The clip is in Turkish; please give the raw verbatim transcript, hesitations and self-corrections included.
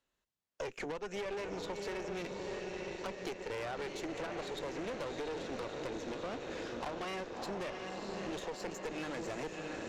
E, Küba'da diğerlerinin sosyalizmi hak getire ya. Belki ülkelerin de sosyalizmi değil de o görüyorsun kapitalizmi falan. Almanya için de sosyalist denilemez yani. Hep